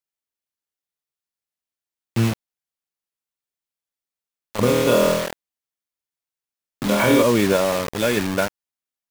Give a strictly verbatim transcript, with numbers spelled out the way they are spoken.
ده ده حلو قوي، ده قليل ده.